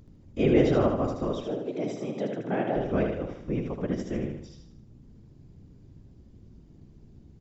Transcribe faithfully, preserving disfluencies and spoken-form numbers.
Areas of hostels will be designated to provide a right of way for pedestrians.